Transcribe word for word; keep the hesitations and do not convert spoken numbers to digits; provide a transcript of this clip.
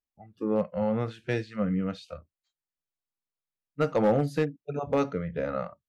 本当だ。同じページ今見ました。なんかまあ温泉テーマパークみたいな